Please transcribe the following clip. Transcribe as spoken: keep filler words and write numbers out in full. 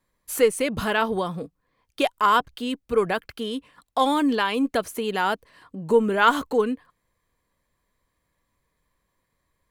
غصے سے بھرا ہوا ہوں کہ آپ کی پروڈکٹ کی آن لائن تفصیلات گمراہ کن